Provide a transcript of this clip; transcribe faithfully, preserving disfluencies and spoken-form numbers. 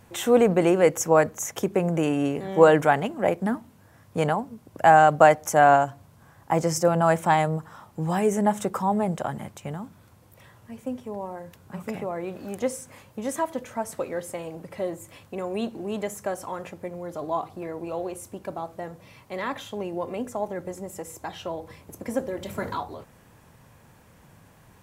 I truly believe it's what's keeping the mm. world running right now, you know, uh, but uh, I just don't know if I'm wise enough to comment on it, you know. I think you are. I okay. think you are. You, you just you just have to trust what you're saying, because you know we we discuss entrepreneurs a lot here. We always speak about them, and actually, what makes all their businesses special is because of their different outlook.